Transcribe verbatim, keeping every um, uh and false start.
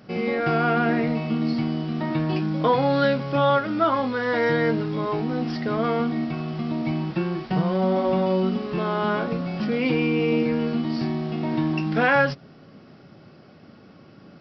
Your eyes, only for a moment, and the moment's gone. All of my dreams past.